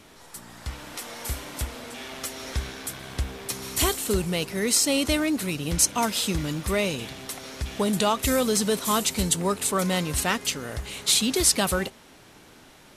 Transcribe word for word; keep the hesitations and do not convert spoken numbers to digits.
Pet food makers say their ingredients are human grade. When Doctor Elizabeth Hodgkins worked for a manufacturer, she discovered